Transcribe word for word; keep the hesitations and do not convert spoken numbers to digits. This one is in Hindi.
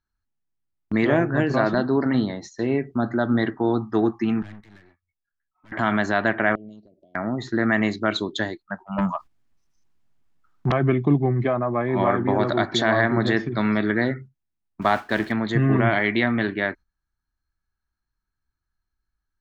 मेरा और घर ज्यादा अप्रॉक्सिमेट? दूर नहीं है इससे, मतलब मेरे को दो तीन घंटे लगेंगे। बट हाँ, मैं ज्यादा ट्रैवल नहीं कर पाया हूँ, इसलिए मैंने इस बार सोचा है कि मैं घूमूंगा। भाई बिल्कुल घूम के आना भाई, और वाइब भी बहुत अलग होती है अच्छा वहाँ है, की मुझे जैसी। तुम मिल गए। बात करके मुझे पूरा हम्म। आइडिया मिल गया।